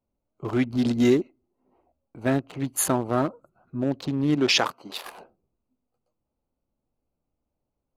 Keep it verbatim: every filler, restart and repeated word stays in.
Rue d'Illiers, vingt-huit, cent vingt Montigny-le-Chartif